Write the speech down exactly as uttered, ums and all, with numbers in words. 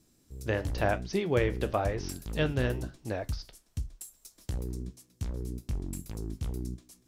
Then tap Z-Wave device and then Next.